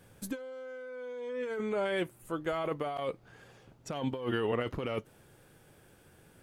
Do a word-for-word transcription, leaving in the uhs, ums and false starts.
And I forgot about Tom Bogert when I put out